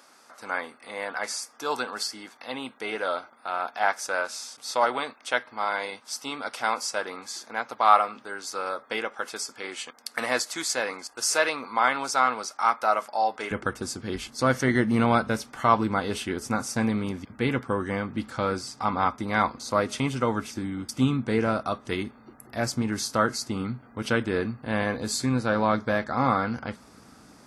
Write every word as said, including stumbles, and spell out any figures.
tonight, and I still didn't receive any beta uh, access. So I went checked my Steam account settings, and at the bottom there's a beta participation, and it has two settings. The setting mine was on was opt out of all beta participation. So I figured, you know what, that's probably my issue. It's not sending me the beta program because I'm opting out. So I changed it over to Steam Beta Update, asked me to start Steam, which I did, and as soon as I logged back on, I